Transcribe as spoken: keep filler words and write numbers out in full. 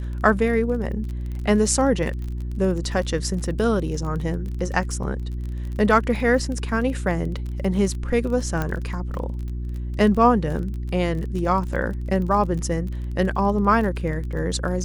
are very women, and the sergeant, though the touch of sensibility is on him, is excellent, and Doctor Harrison's county friend and his prig of a son are capital, and Bondum, and the author, and Robinson, and all the minor characters are as